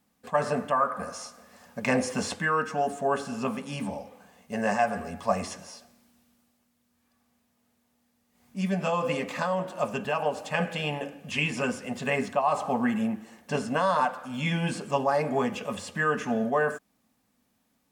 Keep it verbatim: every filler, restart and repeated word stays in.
present darkness against the spiritual forces of evil in the heavenly places. Even though the account of the devil's tempting Jesus in today's gospel reading does not use the language of spiritual warfare,